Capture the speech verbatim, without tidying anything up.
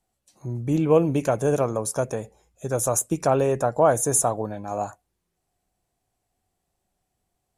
Bilbon bi katedral dauzkate, eta zazpi kaleetakoa ezezagunena da.